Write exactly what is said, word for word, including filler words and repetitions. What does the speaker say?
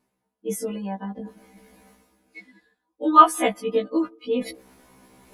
isolerad. Oavsett vilken uppgift